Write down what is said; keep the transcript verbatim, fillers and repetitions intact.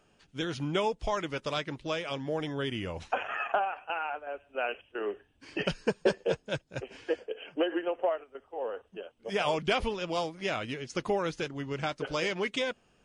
There's no part of it that I can play on morning radio. That's not true. Maybe no part of the chorus, yeah. No yeah, oh, definitely. Well, yeah, it's the chorus that we would have to play, and we can't